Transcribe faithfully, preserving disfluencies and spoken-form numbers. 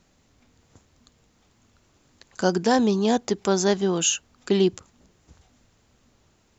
когда меня ты позовешь клип